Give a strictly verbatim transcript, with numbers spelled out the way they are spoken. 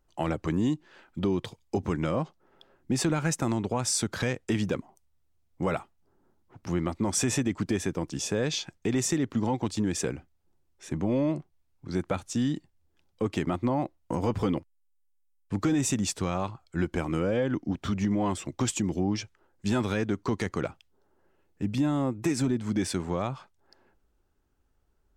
en Laponie, d'autres au pôle Nord, mais cela reste un endroit secret évidemment. Voilà, vous pouvez maintenant cesser d'écouter cette anti-sèche et laisser les plus grands continuer seuls. C'est bon, vous êtes partis. Ok, maintenant, reprenons. Vous connaissez l'histoire, le Père Noël, ou tout du moins son costume rouge, viendrait de Coca-Cola. Eh bien, désolé de vous décevoir,